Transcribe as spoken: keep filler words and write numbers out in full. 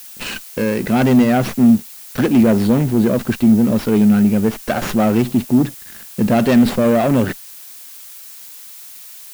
äh, gerade in der ersten Drittligasaison, wo sie aufgestiegen sind aus der Regionalliga West, das war richtig gut. Da hat der M S V ja auch noch